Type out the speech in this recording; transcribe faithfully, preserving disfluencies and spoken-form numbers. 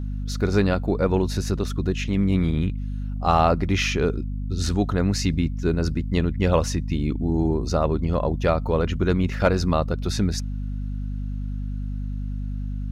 skrze nějakou evoluci se to skutečně mění a když zvuk nemusí být nezbytně nutně hlasitý u závodního autáku, ale když bude mít charisma, tak to si myslím,